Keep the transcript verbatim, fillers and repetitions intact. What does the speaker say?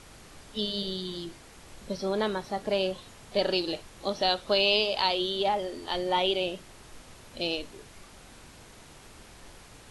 y pues hubo una masacre terrible. O sea, fue ahí al, al aire, eh,